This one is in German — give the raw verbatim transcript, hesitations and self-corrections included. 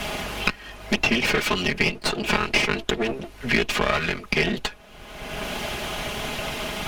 Mit Hilfe von Events und Veranstaltungen wird vor allem Geld